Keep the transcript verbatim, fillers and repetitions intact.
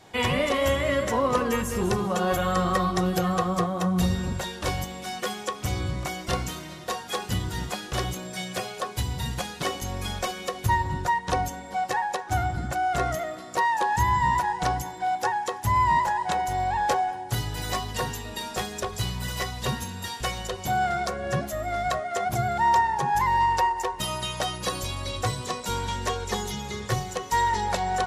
बोल सुवा राम राम।